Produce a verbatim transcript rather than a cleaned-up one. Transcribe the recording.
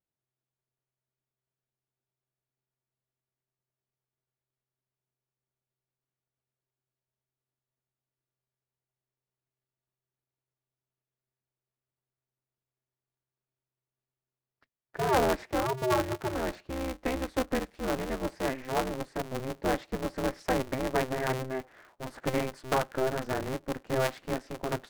Cara, acho que é uma boa, viu, cara? Acho que tendo o seu perfil ali, né? Você é jovem, você é bonito, acho que você vai se sair bem, vai ganhar ali, né? Uns clientes bacanas ali, porque eu acho que assim, quando a pessoa